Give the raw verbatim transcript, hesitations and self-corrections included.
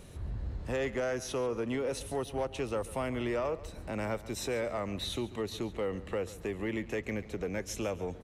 Hey guys, so the new S-Force watches are finally out, and I have to say I'm super, super impressed. They've really taken it to the next level.